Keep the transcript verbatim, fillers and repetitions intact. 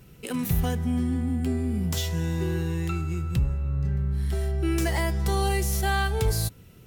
Em phật trời mẹ tôi sáng